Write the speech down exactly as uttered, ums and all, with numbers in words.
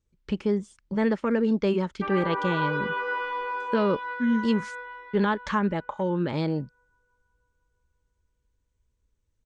because then the following day you have to do it again. So mm. if you not come back home and